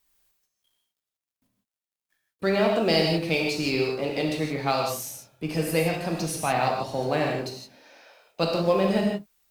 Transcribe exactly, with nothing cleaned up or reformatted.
Bring out the men who came to you and entered your house, because they have come to spy out the whole land. But the woman had